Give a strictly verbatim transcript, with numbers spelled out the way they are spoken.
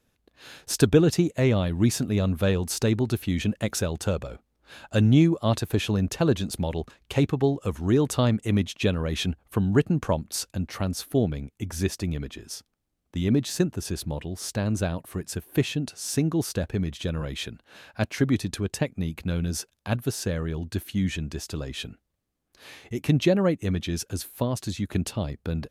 Stability A I recently unveiled Stable Diffusion X L Turbo, a new artificial intelligence model capable of real-time image generation from written prompts and transforming existing images. The image synthesis model stands out for its efficient single-step image generation, attributed to a technique known as adversarial diffusion distillation. It can generate images as fast as you can type and